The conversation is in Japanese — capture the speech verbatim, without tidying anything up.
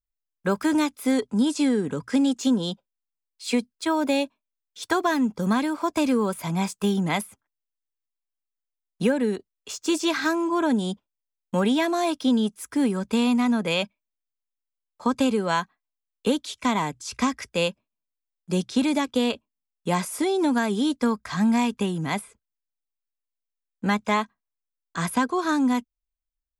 ろくがつにじゅうろくにちに出張で一晩泊まるホテルを探しています。夜しちじはんごろに守山駅に着く予定なので、ホテルは駅から近くて、できるだけ安いのがいいと考えています。また、朝ごはんが